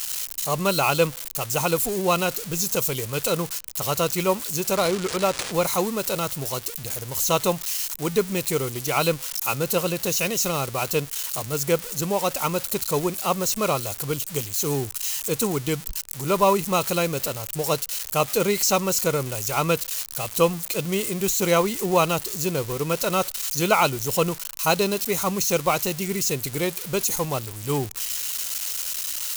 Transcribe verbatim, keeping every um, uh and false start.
ኣብ መላእ ዓለም ካብ ዝሓለፉ እዋናት ብዝተፈልየ መጠኑ ተኸታቲሎም ዝተራእዩ ልዑላት ወርሓዊ መጠናት ሙቐት ድሕሪ ምኽሳቶም ውድብ ሜቴሮሎጂ ዓለም ዓመት ሁለት ሺህ ዒስራን ኣርባዕተ ኣብ መዝገብ ዝሞቐት ዓመት ክትከውን ኣብ መስመር ኣላ ክብል ገሊጹ እቲ ውድብ ግሎባዊ ማእከላይ መጠናት ሙቐት ካብ ጥሪ ክሳብ መስከረም ናይዚ ዓመት ካብቶም ቅድሚ ኢንዱስትርያዊ እዋናት ዝነበሩ መጠናት ዝለዓሉ ዝኾኑ ሓደ ነጥቢ ሓሙሽተ ኣርባዕተ ዲግሪ ሴንቲግሬድ በፂሖም ኣለዉ ኢሉ